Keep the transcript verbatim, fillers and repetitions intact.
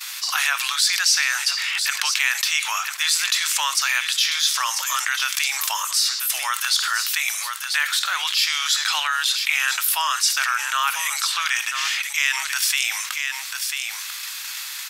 I have Lucida Sans and Book Antigua. These are the two fonts I have to choose from under the theme fonts for this current theme. Next, I will choose colors and fonts that are not included in the theme. In the theme.